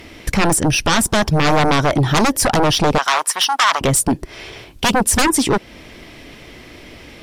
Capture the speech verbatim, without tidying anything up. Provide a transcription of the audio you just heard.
kam es im Spaßbad Maja Mare in Halle zu einer Schlägerei zwischen Badegästen. Gegen zwanzig Uhr